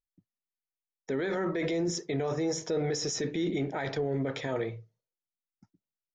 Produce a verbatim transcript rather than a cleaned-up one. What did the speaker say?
The river begins in northeastern Mississippi in Itawamba County.